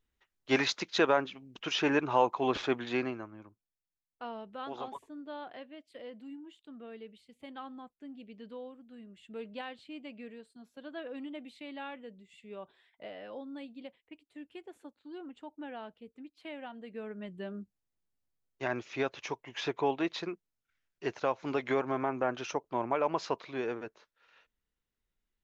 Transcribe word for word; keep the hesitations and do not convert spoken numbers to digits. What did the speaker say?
Geliştikçe bence bu tür şeylerin halka ulaşabileceğine inanıyorum. Aa, ben O zaman aslında evet e, duymuştum böyle bir şey. Senin anlattığın gibiydi. Doğru duymuşum. Böyle gerçeği de görüyorsun o sırada önüne bir şeyler de düşüyor. Ee, onunla ilgili. Peki Türkiye'de satılıyor mu? Çok merak ettim. Hiç çevremde görmedim. yani fiyatı çok yüksek olduğu için etrafında görmemen bence çok normal ama satılıyor, evet.